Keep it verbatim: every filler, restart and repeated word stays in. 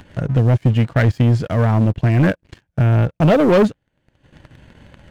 uh, the refugee crises around the planet. Uh, another was